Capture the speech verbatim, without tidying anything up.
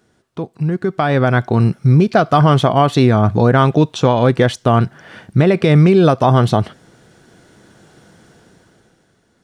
Nykypäivänä, kun mitä tahansa asiaa voidaan kutsua oikeastaan melkein millä tahansa